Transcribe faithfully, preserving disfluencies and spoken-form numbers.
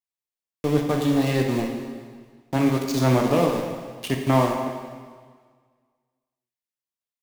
To wychodzi na jedno. On go chce zamordować. Krzyknąłem.